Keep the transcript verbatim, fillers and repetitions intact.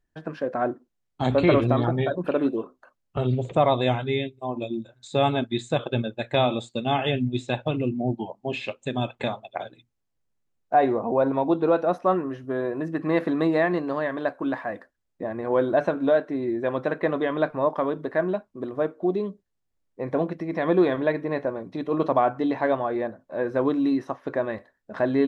انت مش هيتعلم. فانت لو أكيد استعملت يعني. التعليم فده بيضرك. المفترض يعني إنه الإنسان بيستخدم الذكاء الاصطناعي إنه يسهل له الموضوع، مش اعتماد كامل عليه. ايوه، هو اللي موجود دلوقتي اصلا مش بنسبه مية في المية يعني ان هو يعمل لك كل حاجه. يعني هو للاسف دلوقتي زي ما قلت لك كانوا بيعمل لك مواقع ويب كامله بالفايب كودينج. انت ممكن تيجي تعمله يعمل لك الدنيا تمام، تيجي تقول له طب عدل لي حاجه معينه، آه، زود لي صف كمان، خلي